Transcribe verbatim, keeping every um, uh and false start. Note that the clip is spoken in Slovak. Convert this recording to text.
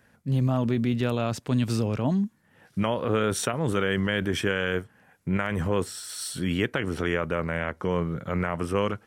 Nemal by byť ale aspoň vzorom? No samozrejme, že na ňo je tak vzhliadané ako na vzor,